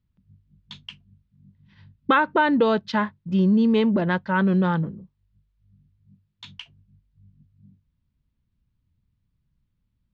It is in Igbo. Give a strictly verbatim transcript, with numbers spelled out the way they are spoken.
Kpakpando ọcha dị n'ime mgbanaka anụnụ anụnụ.